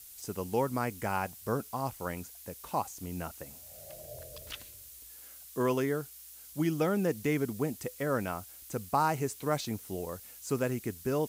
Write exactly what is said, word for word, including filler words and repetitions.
to the Lord my God burnt offerings that cost me nothing. Earlier, we learned that David went to Araunah to buy his threshing floor so that he could build